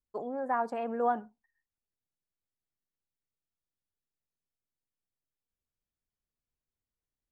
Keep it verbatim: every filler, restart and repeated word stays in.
cũng giao cho em luôn.